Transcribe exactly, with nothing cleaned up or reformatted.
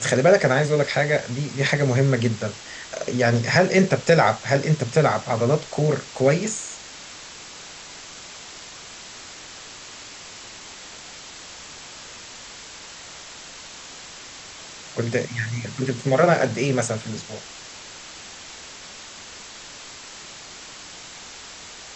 خلي بالك، انا عايز اقول لك حاجه، دي دي حاجه مهمه جدا. يعني هل انت بتلعب هل انت بتلعب عضلات كور كويس؟ كنت يعني كنت بتتمرنها قد ايه مثلا في الاسبوع؟